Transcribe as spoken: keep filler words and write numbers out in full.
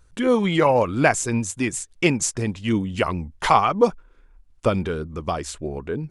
"Do your lessons this instant, you young cub!" thundered the Vice Warden.